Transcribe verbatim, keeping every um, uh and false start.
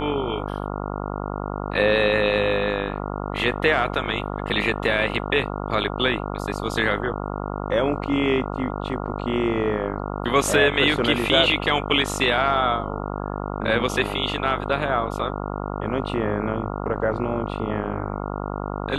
É... G T A também, aquele G T A R P, Roleplay, não sei se você já viu. É um que, ti- tipo, que Que você é meio que finge personalizado. que é um policial, é, você Hum, finge na vida real, sabe? eu não tinha, não, por acaso não tinha